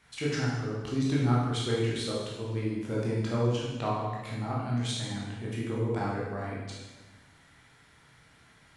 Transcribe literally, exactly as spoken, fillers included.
Mister Tramper, please do not persuade yourself to believe that the intelligent dog cannot understand if you go about it right.